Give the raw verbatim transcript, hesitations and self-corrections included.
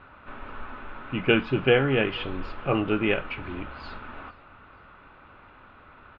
you go to Variations under the Attributes.